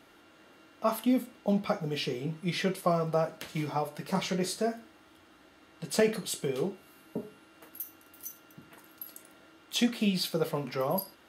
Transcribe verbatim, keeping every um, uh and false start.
After you've unpacked the machine, you should find that you have the cash register, the take-up spool, two keys for the front drawer,